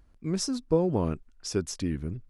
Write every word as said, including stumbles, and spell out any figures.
Missus Beaumont, said Stephen,